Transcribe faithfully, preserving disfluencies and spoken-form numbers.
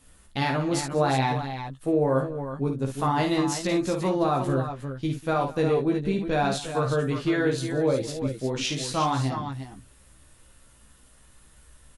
Adam was glad, for, with the fine instinct of a lover, he felt that it would be best for her to hear his voice before she saw him.